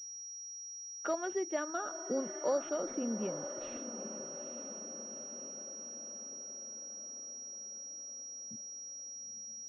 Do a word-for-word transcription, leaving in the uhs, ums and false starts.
¿Cómo se llama un oso sin dientes?